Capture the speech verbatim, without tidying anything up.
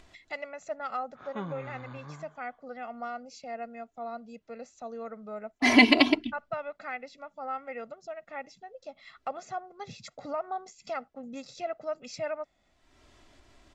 Hani mesela aldıklarım böyle hani bir iki sefer kullanıyorum aman işe yaramıyor falan deyip böyle salıyorum böyle falan. Hatta böyle kardeşime falan veriyordum. Sonra kardeşim dedi ki ama sen bunları hiç kullanmamışken bir iki kere kullanıp işe yaramaz